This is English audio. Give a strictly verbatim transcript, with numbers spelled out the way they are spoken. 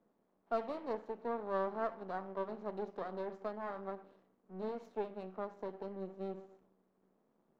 Having a sitter will help with ongoing studies to understand how this strain can cause certain disease.